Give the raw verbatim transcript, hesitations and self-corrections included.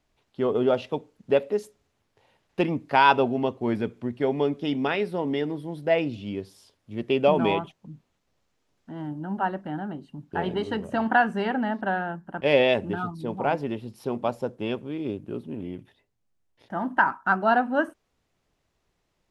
Que eu, eu acho que eu deve ter trincado alguma coisa, porque eu manquei mais ou menos uns dez dias. Devia ter ido ao Nossa, médico. é, não vale a pena mesmo. Aí É, deixa não de ser um vale. prazer, né? Pra, pra... É, deixa Não, de ser não um rola. prazer, deixa de ser um passatempo e Deus me livre. Então tá. Agora você.